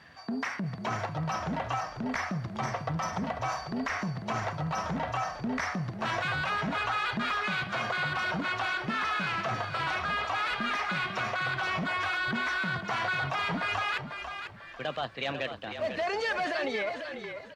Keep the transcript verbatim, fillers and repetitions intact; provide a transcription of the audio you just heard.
விடப்பா தெரியாம கேட்டேன். தெரிஞ்சே பேசுற நீ.